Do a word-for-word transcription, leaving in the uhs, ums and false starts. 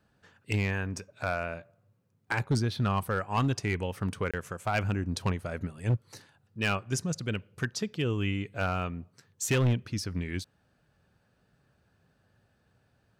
and uh, acquisition offer on the table from Twitter for five hundred twenty-five million dollars. Now, this must have been a particularly um, salient piece of news.